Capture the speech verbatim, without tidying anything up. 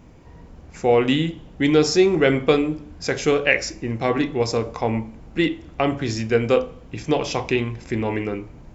For Lee, witnessing rampant sexual acts in public was a complete unprecedented, if not shocking, phenomenon.